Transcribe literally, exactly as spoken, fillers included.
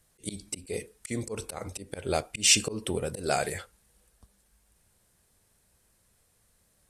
ittiche più importanti per la piscicoltura dell'area.